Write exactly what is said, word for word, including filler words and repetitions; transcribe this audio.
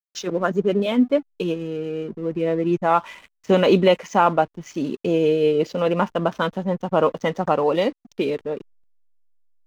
conoscevo quasi per niente e devo dire la verità, sono i Black Sabbath sì, e sono rimasta abbastanza senza paro senza parole per